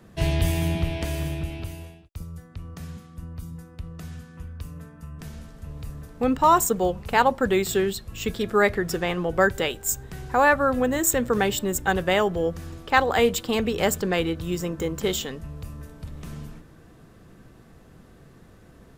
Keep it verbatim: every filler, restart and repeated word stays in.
When possible, cattle producers should keep records of animal birth dates. However, when this information is unavailable, cattle age can be estimated using dentition.